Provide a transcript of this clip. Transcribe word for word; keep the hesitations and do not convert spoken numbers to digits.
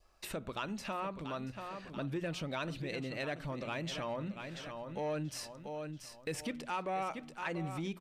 verbrannt habe. Man, man will dann schon gar nicht mehr in den Ad-Account reinschauen. Und, und es gibt aber einen Weg,